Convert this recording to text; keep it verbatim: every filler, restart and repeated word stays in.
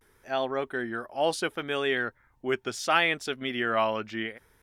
Al Roker, you're also familiar with the science of meteorology.